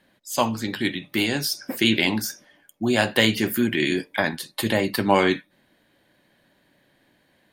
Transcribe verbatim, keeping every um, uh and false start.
Songs included Beers, Feelings, We Are Deja Voodoo and Today Tomorrow.